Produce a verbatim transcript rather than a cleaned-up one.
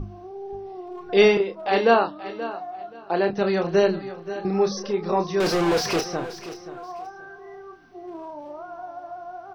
Et elle a à l'intérieur d'elle une mosquée grandiose et une mosquée sainte.